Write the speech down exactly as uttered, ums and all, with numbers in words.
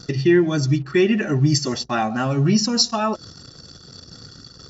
here was we created a resource file. Now a resource file